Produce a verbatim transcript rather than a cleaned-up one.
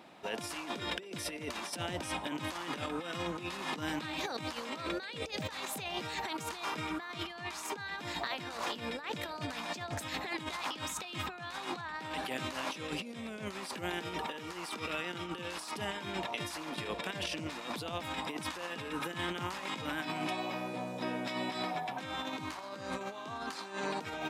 Let's see the big city sights and find how well we blend. I hope you won't mind if I say I'm smitten by your smile. I hope you like all my jokes and that you'll stay for a while. I get that your humor is grand, at least what I understand. It seems your passion rubs off, it's better than I planned. All I ever wanted